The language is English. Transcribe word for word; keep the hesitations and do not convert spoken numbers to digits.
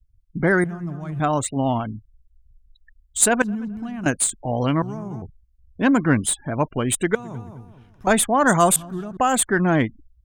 buried on the White House lawn. Seven new planets, all in a row. Immigrants have a place to go. Price Waterhouse screwed up Oscar night.